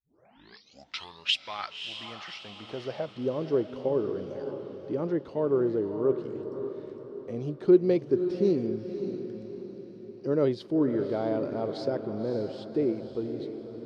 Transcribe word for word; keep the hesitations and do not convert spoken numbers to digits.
Turner spot will be interesting because they have DeAndre Carter in there. DeAndre Carter is a rookie, and he could make the team. Or no, he's a four-year guy out of, out of Sacramento State, but he's